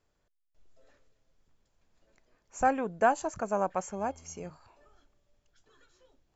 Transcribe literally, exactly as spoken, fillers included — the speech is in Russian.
салют даша сказала посылать всех